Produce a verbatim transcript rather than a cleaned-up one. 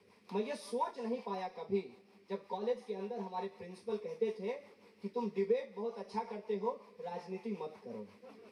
मैं ये सोच नहीं पाया कभी जब कॉलेज के अंदर हमारे प्रिंसिपल कहते थे कि तुम डिबेट बहुत अच्छा करते हो, राजनीति मत करो।